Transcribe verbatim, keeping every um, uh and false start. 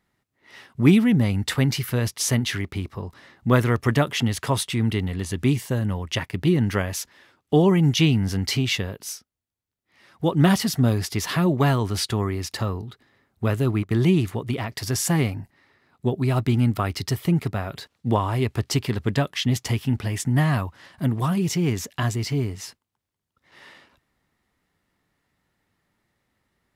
We remain twenty-first century people, whether a production is costumed in Elizabethan or Jacobean dress, or in jeans and t-shirts. What matters most is how well the story is told, whether we believe what the actors are saying, what we are being invited to think about, why a particular production is taking place now, and why it is as it is.